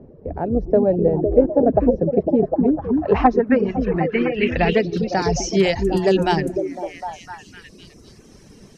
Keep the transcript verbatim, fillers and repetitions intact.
على المستوى الثلاثه ما تحسن كيف كيف. الحاجه الباهيه في المدينه اللي في العدد تاع السياح الالمان